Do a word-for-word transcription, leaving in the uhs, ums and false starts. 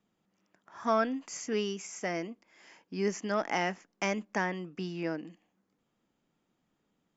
Hon Sui Sen Yusnor Ef and Tan Biyun